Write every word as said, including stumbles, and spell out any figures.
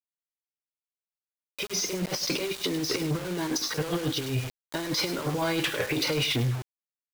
His investigations in Romance philology earned him a wide reputation.